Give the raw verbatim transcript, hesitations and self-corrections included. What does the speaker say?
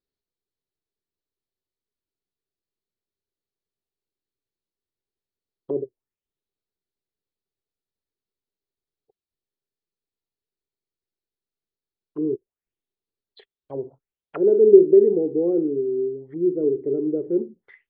إمم. أيوه. أنا بالنسبة لي موضوع الفيزا والكلام ده فاهم،